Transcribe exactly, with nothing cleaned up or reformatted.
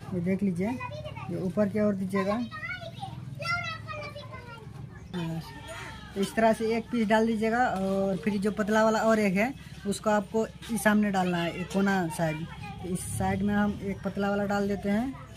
ये देख लीजिए, ये ऊपर की ओर दीजिएगा। तो इस तरह से एक पीस डाल दीजिएगा और फिर जो पतला वाला और एक है उसको आपको इस सामने डालना है, एक कोना साइड। तो इस साइड में हम एक पतला वाला डाल देते हैं।